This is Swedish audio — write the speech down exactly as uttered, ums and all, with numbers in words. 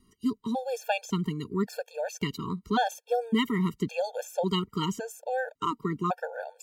You'll always find something that works with your schedule. Plus, you'll never have to deal with sold-out classes or awkward locker rooms.